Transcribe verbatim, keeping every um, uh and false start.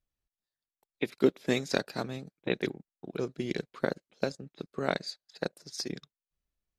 "If good things are coming, they will be a pleasant surprise," said the seal.